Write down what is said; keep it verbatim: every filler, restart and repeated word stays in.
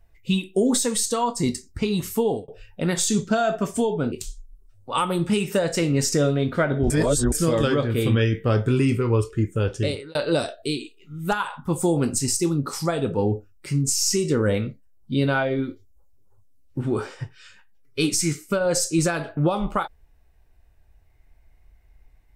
He also started P four in a superb performance. I mean, P thirteen is still an incredible it's, it's not loaded for me, but I believe it was P thirteen. It, look, look it, that performance is still incredible considering, you know, it's his first, he's had one practice.